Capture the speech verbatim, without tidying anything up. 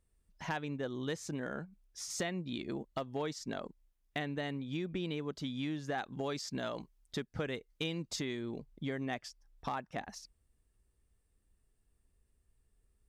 having the listener send you a voice note, and then you being able to use that voice note to put it into your next podcast.